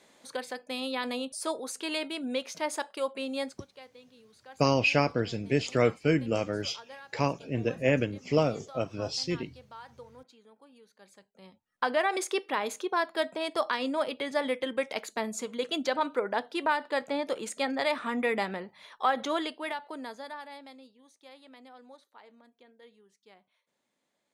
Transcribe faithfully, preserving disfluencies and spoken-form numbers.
कर सकते हैं या नहीं, सो उसके लिए भी मिक्स्ड है सबके ओपिनियंस। कुछ कहते हैं कि यूज कर Fall shoppers and bistro food lovers caught in the ebb and flow of the city. के बाद दोनों चीजों को यूज कर सकते हैं। अगर हम इसकी प्राइस की बात करते हैं तो I know it is a little bit expensive, लेकिन जब हम प्रोडक्ट की बात करते हैं तो इसके अंदर है हंड्रेड एम एल, और जो लिक्विड आपको नज़र आ रहा है मैंने यूज़ किया है, ये मैंने ऑलमोस्ट फाइव मंथ के अंदर यूज़ किया है।